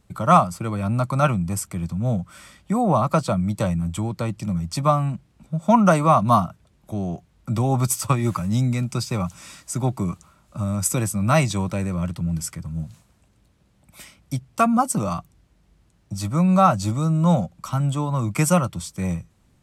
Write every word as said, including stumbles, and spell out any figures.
からそれはやんなくなるんですけれども、要は赤ちゃんみたいな状態っていうのが一番本来はまあこう動物というか人間としてはすごくストレスのない状態ではあると思うんですけども、一旦まずは自分が自分の感情の受け皿として